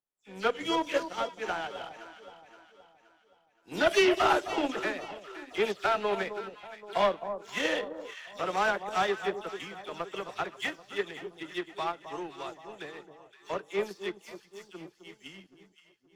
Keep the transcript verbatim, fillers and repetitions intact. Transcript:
नबियों के साथ गिराया जाए। नबी मासूम है इंसानों में, और ये फरमाया कि आयत तफसीर का मतलब हरगिज़ ये नहीं कि ये पाक रूह मासूम है और इनसे किसी किस्म की भी